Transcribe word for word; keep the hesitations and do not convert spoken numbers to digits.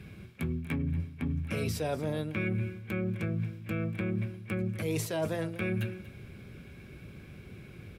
A seven, A seven,